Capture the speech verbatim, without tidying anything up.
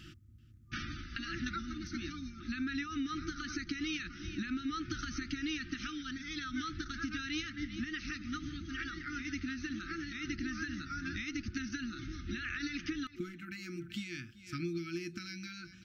لما اليوم منطقة سكنية لما منطقة سكنية تحول إلى منطقة تجارية لنا حق نظرة في الإعلام. عيدك نزلها عيدك نزلها عيدك تنزلها لا على الكل. குவைத்துடைய முக்கிய சமூக வலைத்தளங்கள்